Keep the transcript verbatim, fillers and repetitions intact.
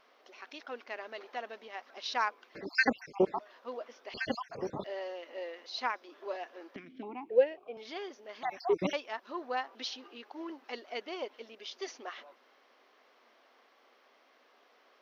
الحقيقة والكرامة اللي طلب بها الشعب هو استحقاق شعبي وثورة، وإنجاز مهام الهيئة هو باش يكون الأداة اللي باش تسمح